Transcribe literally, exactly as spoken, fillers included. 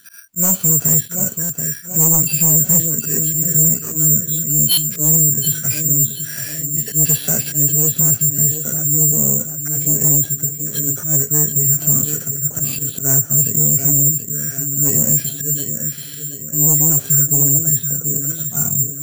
Last on Facebook, we want to join the Facebook group so you can make comments and join in the discussions. You can just search me towards life on Facebook and we will add you into the, to the private group. You have to answer a couple of questions to verify that you're genuine and that you're interested. And we'd love to have you in the Facebook group as well.